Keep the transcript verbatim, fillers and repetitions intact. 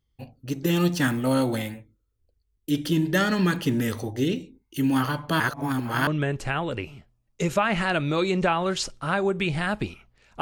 gideno can loyo weng. Ikin dano makinekogi, imwaka pa ako ang mentality. If I had a million dollars, I would be happy.